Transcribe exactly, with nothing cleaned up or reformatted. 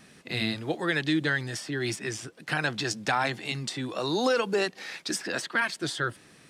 And what we're going to do during this series is kind of just dive into a little bit, just scratch the surface